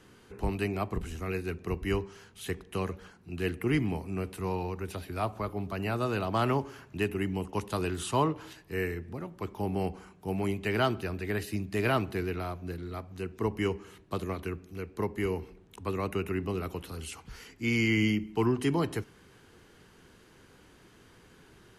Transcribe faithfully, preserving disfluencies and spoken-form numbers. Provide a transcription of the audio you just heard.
Responden a profesionales del propio sector del turismo. Nuestro, nuestra ciudad fue acompañada de la mano de Turismo Costa del Sol, eh, bueno, pues como, como integrante, ante que eres integrante de la, de la, del propio patronato, del propio patronato de turismo de la Costa del Sol. Y por último, este